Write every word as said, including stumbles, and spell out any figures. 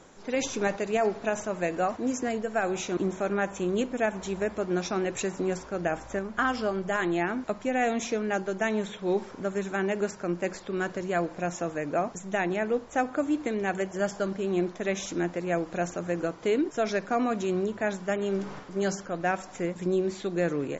W treści materiału prasowego nie znajdowały się informacje nieprawdziwe podnoszone przez wnioskodawcę, a żądania opierają się na dodaniu słów do wyrwanego z kontekstu materiału prasowego, zdania lub całkowitym nawet zastąpieniem treści materiału prasowego tym, co rzekomo dziennikarz zdaniem wnioskodawcy w nim sugeruje.